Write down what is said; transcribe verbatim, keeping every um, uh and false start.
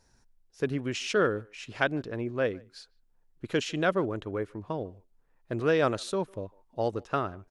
said he was sure she hadn't any legs, because she never went away from home, and lay on a sofa all the time.